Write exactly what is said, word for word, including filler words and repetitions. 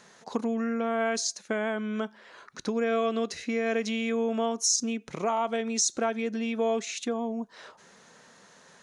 królestwem, które On utwierdzi i umocni prawem i sprawiedliwością